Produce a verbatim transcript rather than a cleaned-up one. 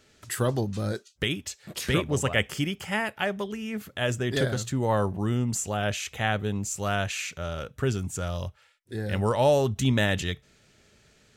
trouble, but Bait Bait was like a kitty cat, I believe, as they took yeah. us to our room slash cabin slash uh, prison cell. Yeah. And we're all demagic.